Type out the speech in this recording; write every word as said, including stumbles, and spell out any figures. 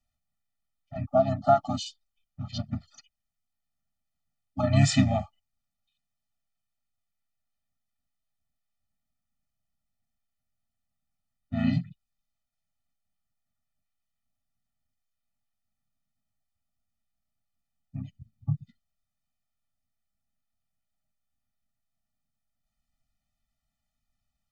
El pan en tacos. Buenísimo. ¿Sí?